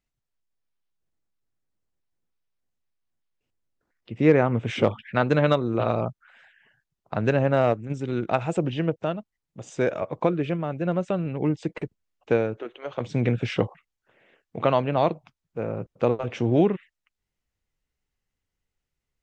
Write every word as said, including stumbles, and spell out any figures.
كتير يا عم في الشهر. احنا عندنا هنا ال... عندنا هنا بننزل على حسب الجيم بتاعنا، بس اقل جيم عندنا مثلا نقول سكه تلتمية وخمسين جنيه في الشهر. وكانوا عاملين عرض ثلاث شهور.